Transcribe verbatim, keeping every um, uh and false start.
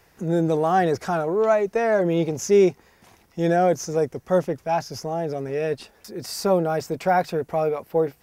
And then the line is kind of right there. I mean, you can see, you know, it's like the perfect fastest lines on the edge. It's so nice. The tracks are probably about four,